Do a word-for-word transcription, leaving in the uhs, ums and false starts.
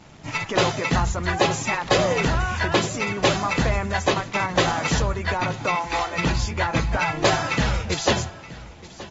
Que lo que pasa means what's happening. If you see me with my fam, that's my gang life. Shorty got a thong on and me, she got a thang life. If she's